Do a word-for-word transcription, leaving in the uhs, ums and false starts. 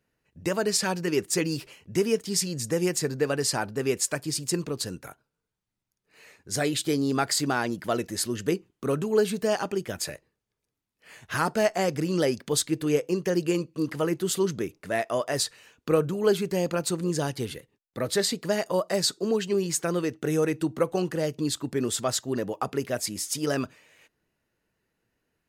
devadesát devět celá devět tisíc devět set devadesát devět statisícin procenta. Zajištění maximální kvality služby pro důležité aplikace. H P E GreenLake poskytuje inteligentní kvalitu služby Q o S pro důležité pracovní zátěže. Procesy Q o S umožňují stanovit prioritu pro konkrétní skupinu svazků nebo aplikací s cílem